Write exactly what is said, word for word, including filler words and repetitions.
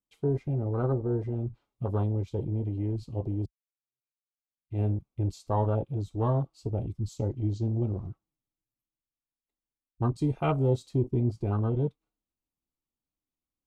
version or whatever version of language that you need to use, I'll be using, and install that as well so that you can start using WinRAR. Once you have those two things downloaded,